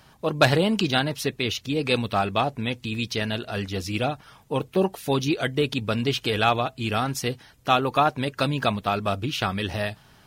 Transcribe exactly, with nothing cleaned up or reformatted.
और बहरीन की जानिब से पेश किए गए मुतालबात में टीवी चैनल अल जजीरा और तुर्क फौजी अड्डे की बंदिश के अलावा ईरान से ताल्लुकात में कमी का मुतालबा भी शामिल है।